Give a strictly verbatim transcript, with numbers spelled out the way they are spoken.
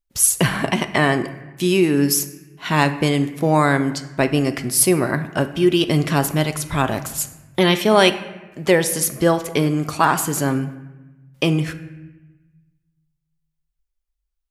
and views have been informed by being a consumer of beauty and cosmetics products. And I feel like there's this built-in classism in